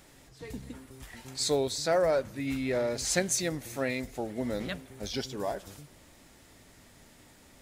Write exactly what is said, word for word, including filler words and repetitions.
So, Sarah, the uh, Sensium frame for women yep. has just arrived.